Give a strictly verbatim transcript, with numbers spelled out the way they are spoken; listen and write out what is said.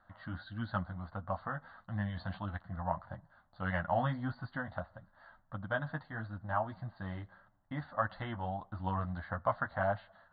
choose to do something with that buffer, and then you're essentially evicting the wrong thing. So again, only use this during testing. But the benefit here is that now we can say, if our table is loaded in the shared buffer cache,